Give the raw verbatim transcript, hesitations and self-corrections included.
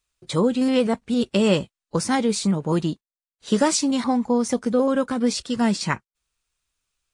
潮流枝 ピーエー、おさるしのぼり。東日本高速道路株式会社。